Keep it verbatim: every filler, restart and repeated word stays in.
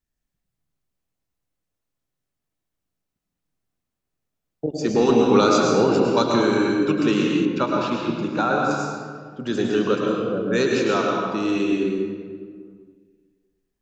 C'est bon, Nicolas, c'est bon. Je crois que toutes les, tu as coché toutes les cases, toutes les interrogations que tu avais, tu as apporté